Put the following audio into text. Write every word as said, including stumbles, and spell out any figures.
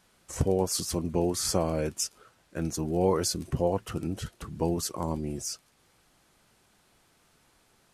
forces on both sides, and the war is important to both armies.